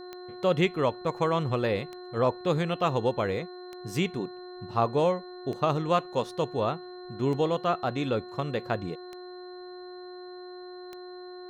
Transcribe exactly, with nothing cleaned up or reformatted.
অত্যধিক ৰক্তক্ষৰণ হ'লে ৰক্তহীনতা হ'ব পাৰে, যিটোত ভাগৰ, উশাহ লোৱাত কষ্ট পোৱা, দুৰ্বলতা আদি লক্ষণ দেখা দিয়ে।